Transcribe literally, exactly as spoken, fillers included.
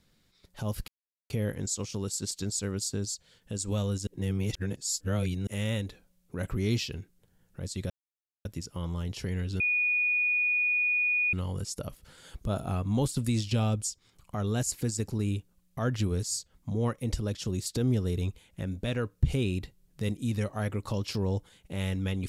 health care and social assistance services, as well as and recreation, right? So you got these online trainers and all this stuff. But uh, most of these jobs are less physically arduous, more intellectually stimulating, and better paid than either agricultural and manufacturing